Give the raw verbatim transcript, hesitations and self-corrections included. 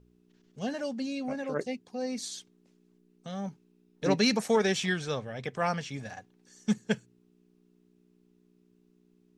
When it'll be, when That's it'll right. take place, well, it'll be before this year's over. I can promise you that.